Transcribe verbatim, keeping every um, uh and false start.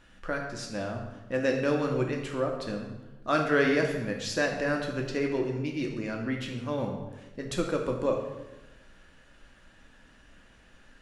Practice now, and that no one would interrupt him, Andrei Yefimych sat down to the table immediately on reaching home and took up a book.